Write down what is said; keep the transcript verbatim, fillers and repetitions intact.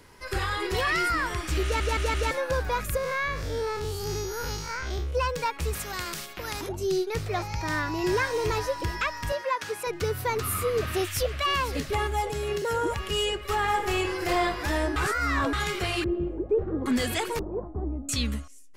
Il y a bien bien bien de nouveaux personnages. Plein d'accessoires. Wendy, ne pleure pas. Mais l'arme magique active la poussette de Fancy. C'est super. Et plein d'animaux qui boivent et pleurent. Nous avons YouTube.